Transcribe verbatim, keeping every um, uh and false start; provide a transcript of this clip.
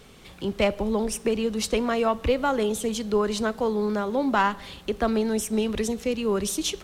Em pé por longos períodos tem maior prevalência de dores na coluna lombar e também nos membros inferiores. Esse tipo